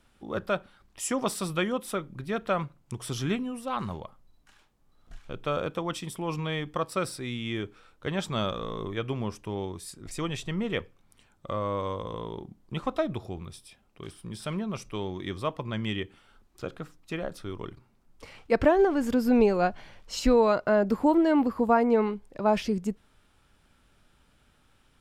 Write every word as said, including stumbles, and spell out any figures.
Это все воссоздается где-то, ну, к сожалению, заново. Это, это очень сложный процесс. И, конечно, я думаю, что в сегодняшнем мире э, не хватает духовности. То есть, несомненно, що і в западному мірі церква теряє свою роль. Я правильно ви зрозуміла, що е, духовним вихованням ваших дітей